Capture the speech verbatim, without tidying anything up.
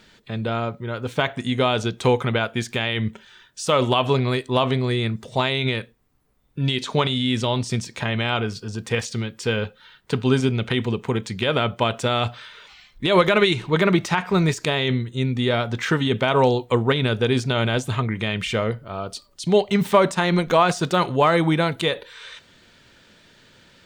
And, uh, you know, the fact that you guys are talking about this game so lovingly, lovingly and playing it near twenty years on since it came out is, is a testament to, to Blizzard and the people that put it together. But, uh, yeah, we're going to be we're going to be tackling this game in the uh, the trivia battle arena that is known as the Hungry Games Show. Uh, it's, it's more infotainment, guys, so don't worry. We don't get